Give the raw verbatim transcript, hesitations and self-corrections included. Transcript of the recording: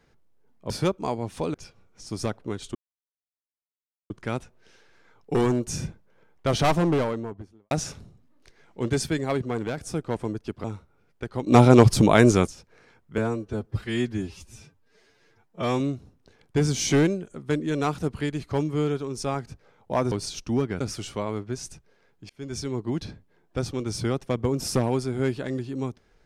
Das hört man aber voll, so sagt man in Stuttgart. Und da schaffen wir auch immer ein bisschen was. Und deswegen habe ich meinen Werkzeugkoffer mitgebracht. Der kommt nachher noch zum Einsatz, während der Predigt. Ähm, das ist schön, wenn ihr nach der Predigt kommen würdet und sagt, oh, das ist stur, dass du Schwabe bist. Ich finde es immer gut, dass man das hört, weil bei uns zu Hause höre ich eigentlich immer